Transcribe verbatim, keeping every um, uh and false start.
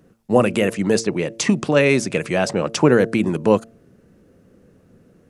One, again, if you missed it, we had two plays. Again, if you ask me on Twitter at Beating the Book,